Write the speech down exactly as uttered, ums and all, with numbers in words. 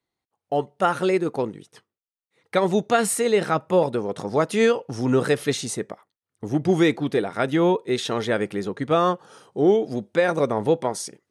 On parlait de conduite. Quand vous passez les rapports de votre voiture, vous ne réfléchissez pas. Vous pouvez écouter la radio, échanger avec les occupants ou vous perdre dans vos pensées.